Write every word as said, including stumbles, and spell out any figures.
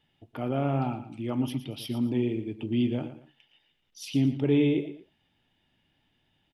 o cada, digamos, situación de, de tu vida, siempre